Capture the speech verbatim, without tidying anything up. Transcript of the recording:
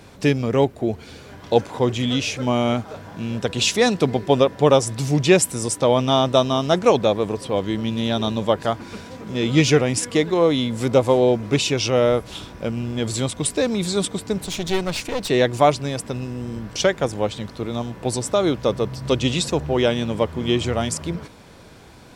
W tym roku obchodziliśmy takie święto, bo po, po raz dwudziesty została nadana nagroda we Wrocławiu imienia Jana Nowaka Jeziorańskiego i wydawałoby się, że w związku z tym i w związku z tym, co się dzieje na świecie, jak ważny jest ten przekaz właśnie, który nam pozostawił to, to, to dziedzictwo po Janie Nowaku Jeziorańskim,